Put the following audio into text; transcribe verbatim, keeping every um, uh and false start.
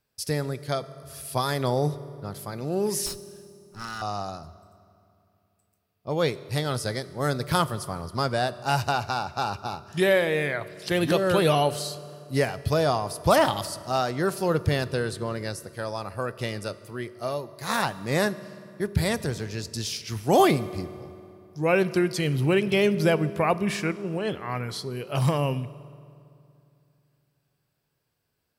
Stanley Cup final, not finals. Uh, oh, wait, hang on a second. We're in the conference finals. My bad. yeah, yeah, yeah. Stanley Cup You're, playoffs. Yeah, playoffs. Playoffs. Uh, your Florida Panthers going against the Carolina Hurricanes up three oh. God, man. Your Panthers are just destroying people. Running through teams. Winning games that we probably shouldn't win, honestly. Um...